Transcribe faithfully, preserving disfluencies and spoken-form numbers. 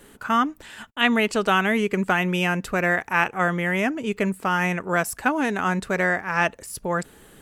com. I'm Rachel Donner. You can find me on Twitter at R Miriam. You can find Russ Cohen on Twitter at Sports